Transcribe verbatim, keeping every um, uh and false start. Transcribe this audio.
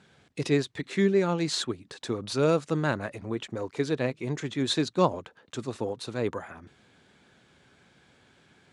It is peculiarly sweet to observe the manner in which Melchizedek introduces God to the thoughts of Abraham.